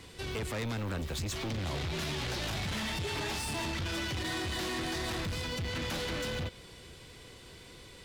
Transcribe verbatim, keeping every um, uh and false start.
F M noranta-sis punt nou.